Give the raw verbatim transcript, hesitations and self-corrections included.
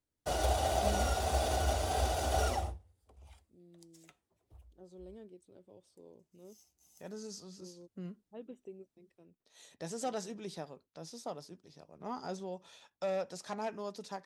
Mhm. Also länger geht's dann einfach auch so, ne? Ja, das ist, das So, ist, so ein mhm. halbes Ding sein kann. Das ist auch das Üblichere. Das ist auch das Üblichere, ne? Also, äh, das kann halt nur total